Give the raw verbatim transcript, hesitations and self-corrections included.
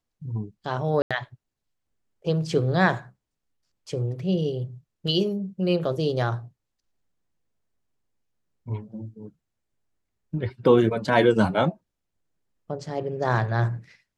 Ừ. Cá hồi à, thêm trứng à. Trứng thì nghĩ nên có gì nhở? Ừ. Tôi thì con trai đơn giản lắm. Con trai đơn giản à.